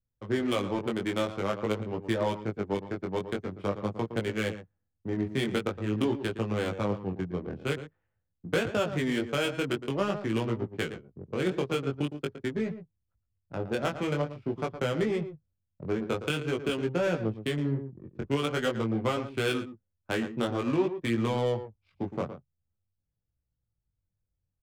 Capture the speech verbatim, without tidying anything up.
חייבים להלוות למדינה שרק הולכת מוציאה עוד כסף ועוד כסף ועוד כסף, שההכנסות כנראה ממיסים בטח ירדו, כי יש לנו האטה משמעותית במשק. בטח אם היא עושה את זה בצורה שהיא לא מבוקרת. ברגע שאתה עושה את זה חוץ תקציבי, אז זה אחלה למשהו שהוא חד פעמי, אבל אם תעשה את זה יותר מדי, אז משקיעים, תסתכלו עליך גם במובן של ההתנהלות היא לא שקופה.